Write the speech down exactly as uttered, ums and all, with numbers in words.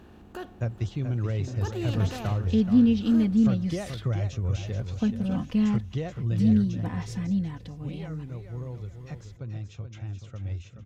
that the human race has ever started. Forget gradual shift. Forget linear trends. We are in a world of exponential transformation.